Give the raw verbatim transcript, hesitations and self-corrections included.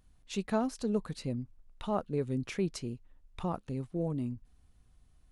She cast a look at him, partly of entreaty, partly of warning.